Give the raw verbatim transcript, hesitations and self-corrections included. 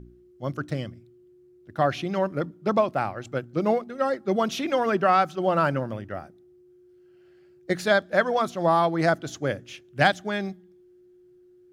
one for Tammy. The car she normally, they're, they're both ours, but the, right, the one she normally drives, the one I normally drive. Except every once in a while we have to switch. That's when